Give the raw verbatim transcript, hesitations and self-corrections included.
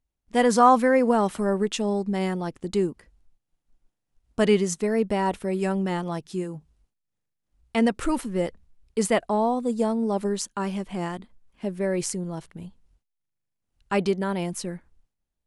That is all very well for a rich old man like the Duke, but it is very bad for a young man like you. And the proof of it is that all the young lovers I have had have very soon left me." I did not answer.